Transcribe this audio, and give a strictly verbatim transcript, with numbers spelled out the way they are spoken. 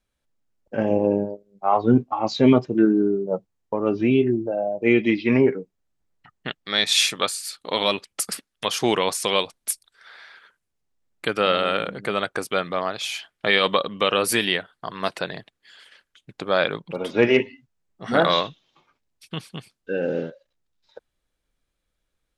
آه عاصم- عاصمة البرازيل، آه، ريو دي جانيرو. ماشي بس غلط. مشهورة بس غلط. كده آه كده انا الكسبان بقى، معلش. ايوه ب- برازيليا عامة يعني، انت بقى عارف برضه. برازيلي. اه. ماشي. آه